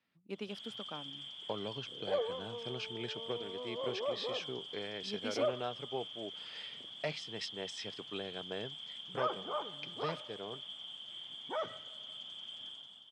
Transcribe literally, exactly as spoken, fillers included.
Γιατί για αυτούς το κάνουν. Ο λόγος που το έκανα, θέλω να σου μιλήσω πρώτον, γιατί η πρόσκλησή σου ε, σε θεωρώ έναν άνθρωπο που έχει την συναίσθηση αυτό που λέγαμε. Πρώτον. Και δεύτερον,